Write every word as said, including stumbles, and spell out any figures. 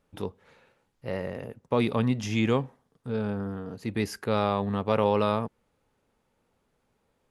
Eh, poi ogni giro eh, si pesca una parola